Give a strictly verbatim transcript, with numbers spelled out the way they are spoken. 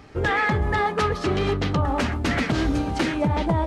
만나고 싶어 꿈이지 않아